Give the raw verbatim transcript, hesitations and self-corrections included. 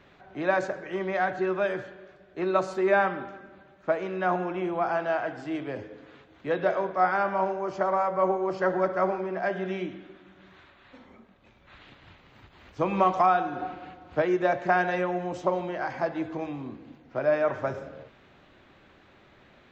إلى سبعمائة ضعف إلا الصيام فإنه لي وأنا أجزي به. يدع طعامه وشرابه وشهوته من أجلي. ثم قال: فإذا كان يوم صوم أحدكم فلا يرفث